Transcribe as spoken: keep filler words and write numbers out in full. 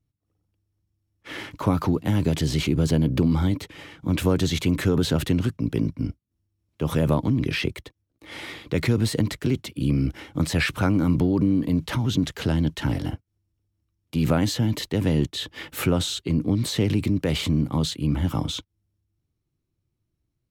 Kwaku ärgerte sich über seine Dummheit und wollte sich den Kürbis auf den Rücken binden. Doch er war ungeschickt. Der Kürbis entglitt ihm und zersprang am Boden in tausend kleine Teile. Die Weisheit der Welt floss in unzähligen Bächen aus ihm heraus.